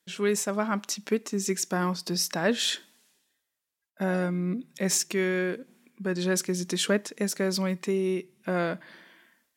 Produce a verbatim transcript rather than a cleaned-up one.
Je voulais savoir un petit peu tes expériences de stage. Euh, est-ce que, bah déjà, est-ce qu'elles étaient chouettes? Est-ce qu'elles ont été euh,